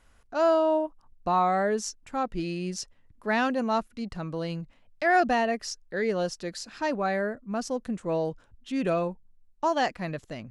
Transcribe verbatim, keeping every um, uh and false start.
Oh, bars, trapeze, ground and lofty tumbling, aerobatics, aerialistics, high wire, muscle control, judo, all that kind of thing.